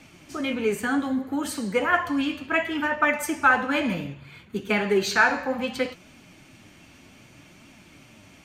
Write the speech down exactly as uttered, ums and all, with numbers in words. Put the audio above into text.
disponibilizando um curso gratuito para quem vai participar do Enem. E quero deixar o convite aqui.